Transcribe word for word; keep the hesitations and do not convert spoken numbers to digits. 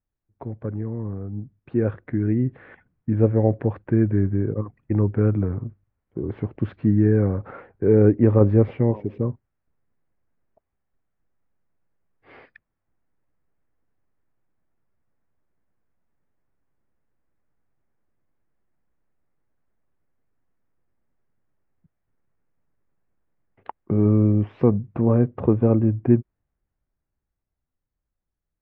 compagnon, euh, Pierre Curie, ils avaient remporté des, des- un prix Nobel euh, sur tout ce qui est euh, euh, irradiation, c'est ça? Euh, ça doit être vers les débuts.